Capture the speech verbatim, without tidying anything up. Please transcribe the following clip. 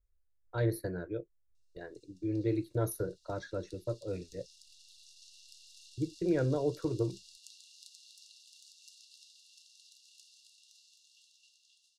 Aynı senaryo. Yani gündelik nasıl karşılaşıyorsak öyle. Gittim yanına oturdum.